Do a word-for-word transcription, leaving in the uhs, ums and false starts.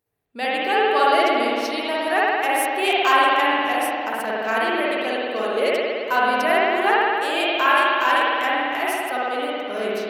Medical कॉलेजमे श्रीनगरक S के I am S आ सरकारी मेडिकल कॉलेज आ विजयपुरक ए आई आई एम एस सम्मिलित अछि।